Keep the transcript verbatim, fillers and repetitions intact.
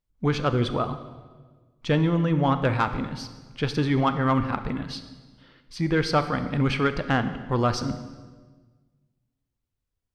Wish others well. Genuinely want their happiness, just as you want your own happiness. See their suffering and wish for it to end or lessen.